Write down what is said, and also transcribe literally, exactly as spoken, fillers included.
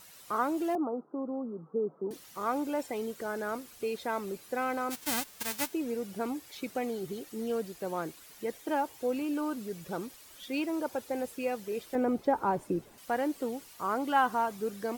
आङ्ग्ल-मैसूरु-युद्धेषु आङ्ग्लसैनिकानां तेषां मित्राणां च प्रगतिविरुद्धं क्षिपणीः नियोजितवान्, यत्र पोलिलूर् युद्धं, श्रीरङ्गपत्तनस्य वेष्टनं च आसीत्, परन्तु आङ्ग्लाः दुर्गं